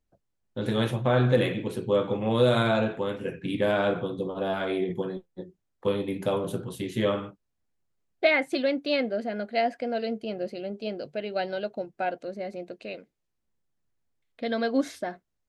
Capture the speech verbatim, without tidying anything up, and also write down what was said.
Entonces con eso falta, el equipo se puede acomodar, pueden respirar, pueden tomar aire, pueden, pueden ir cada uno a su posición. O sea, sí lo entiendo, o sea, no creas que no lo entiendo, sí lo entiendo, pero igual no lo comparto, o sea, siento que, que no me gusta.